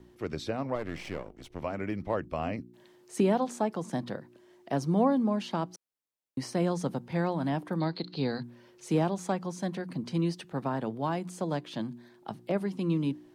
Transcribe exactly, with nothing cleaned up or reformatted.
For the Sound Riders Show is provided in part by Seattle Cycle Center. As more and more shops do sales of apparel and aftermarket gear, Seattle Cycle Center continues to provide a wide selection of everything you need.